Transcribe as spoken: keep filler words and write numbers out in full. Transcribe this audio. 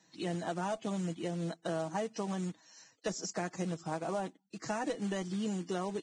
ihren Erwartungen, mit ihren äh, Haltungen. Das ist gar keine Frage. Aber gerade in Berlin, glaube